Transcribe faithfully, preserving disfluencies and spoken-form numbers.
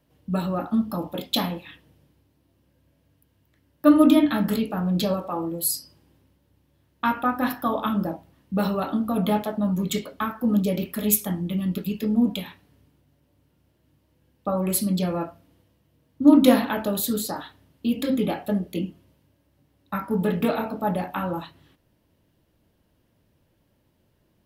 bahwa engkau percaya." Kemudian Agripa menjawab Paulus, "Apakah kau anggap bahwa engkau dapat membujuk aku menjadi Kristen dengan begitu mudah?" Paulus menjawab, "Mudah atau susah, itu tidak penting. Aku berdoa kepada Allah